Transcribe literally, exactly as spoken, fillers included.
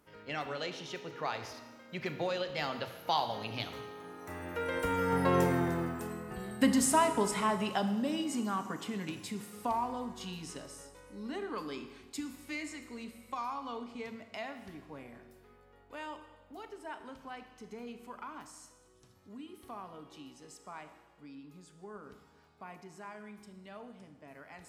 In our relationship with Christ, you can boil it down to following Him. The disciples had the amazing opportunity to follow Jesus, literally, to physically follow Him everywhere. Well, what does that look like today for us? We follow Jesus by reading His Word, by desiring to know Him better and